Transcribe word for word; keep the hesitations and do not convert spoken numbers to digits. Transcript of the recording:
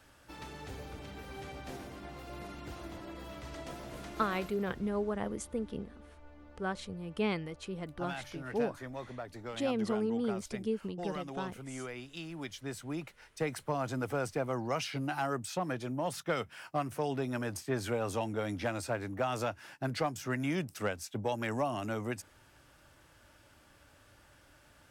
I do not know what I was thinking of. Blushing again that she had blushed before. James only means to give me good advice. From the U A E, which this week takes part in the first ever Russian-Arab summit in Moscow, unfolding amidst Israel's ongoing genocide in Gaza and Trump's renewed threats to bomb Iran over its...